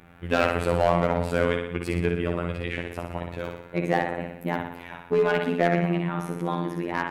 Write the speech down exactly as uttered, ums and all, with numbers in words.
we've done it for so long, but also it would seem to be a limitation at some point too. Exactly, yeah. We want to keep everything in-house as long as we